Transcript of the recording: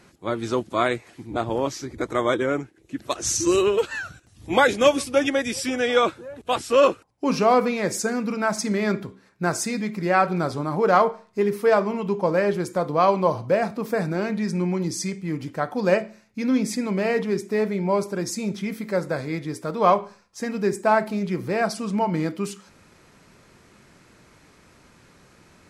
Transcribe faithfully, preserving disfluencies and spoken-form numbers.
Vai avisar o pai na roça que tá trabalhando, que passou. O mais novo estudante de medicina aí, ó, passou. O jovem é Sandro Nascimento. Nascido e criado na zona rural, ele foi aluno do Colégio Estadual Norberto Fernandes, no município de Caculé, e no ensino médio esteve em mostras científicas da rede estadual, sendo destaque em diversos momentos,